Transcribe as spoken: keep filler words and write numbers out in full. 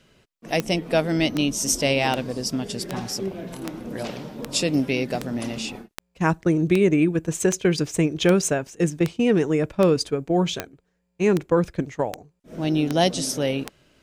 I think government needs to stay out of it as much as possible, really. It shouldn't be a government issue. Kathleen Beatty with the Sisters of Saint Joseph's is vehemently opposed to abortion and birth control. When you legislate